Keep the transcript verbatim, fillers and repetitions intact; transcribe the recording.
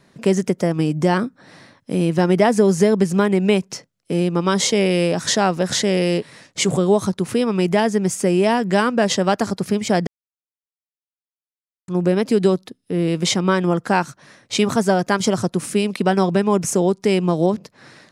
מרכזת את המידע, והמידע הזה עוזר בזמן אמת, ממש עכשיו, איך ששוחררו החטופים, המידע הזה מסייע גם בהשבת החטופים שעדיין, אנחנו באמת יודעות ושמענו על כך, שעם חזרתם של החטופים, קיבלנו הרבה מאוד בשורות מרות,